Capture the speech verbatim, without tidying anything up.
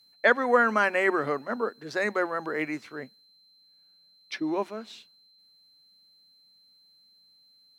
Everywhere in my neighborhood. Remember, does anybody remember eighty-three? Two of us?